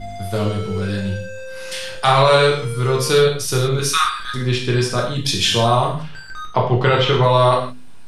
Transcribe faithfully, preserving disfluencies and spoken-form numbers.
velmi povedený. Ale v roce sedmdesát devět, kdy čtyři sta i přišla a pokračovala